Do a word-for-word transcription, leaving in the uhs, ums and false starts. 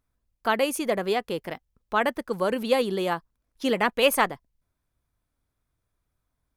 கடைசி தடவையா கேக்குறேன், படத்துக்கு வருவியா இல்லையா? இல்லனா பேசாத.